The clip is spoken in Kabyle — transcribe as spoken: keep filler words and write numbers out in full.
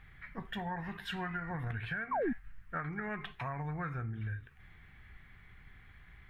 Ad tuɣaleḍ ad tettwaliḍ aberkan, rnu ad d-teqqareḍ wa d amellal.